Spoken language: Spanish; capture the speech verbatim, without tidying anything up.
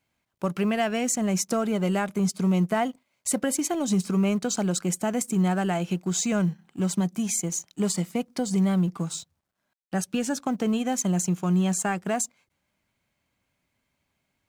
Por primera vez en la historia del arte instrumental, se precisan los instrumentos a los que está destinada la ejecución, los matices, los efectos dinámicos. Las piezas contenidas en las sinfonías sacras